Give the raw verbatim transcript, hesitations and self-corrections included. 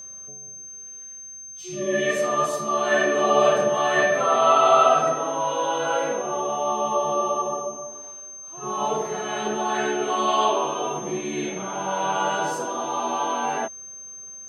Jesus, my Lord, my God, my all, how can I love thee as I